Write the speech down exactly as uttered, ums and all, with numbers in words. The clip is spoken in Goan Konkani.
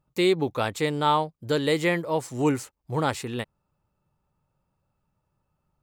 ते बुकाचें नांव द लेजंड ऑफ वुल्फ म्हूण आशिल्लें.